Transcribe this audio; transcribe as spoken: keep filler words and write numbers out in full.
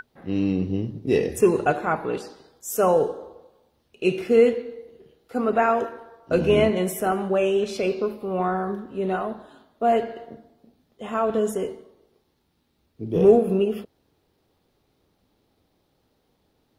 mm-hmm. yeah. to accomplish. So it could come about again mm-hmm. in some way, shape, or form, you know, but how does it yeah. move me?